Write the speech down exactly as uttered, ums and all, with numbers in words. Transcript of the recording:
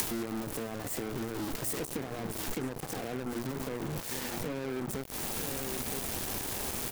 viendo toda la serie y pues esperaba que me pasara lo mismo con eh, entonces,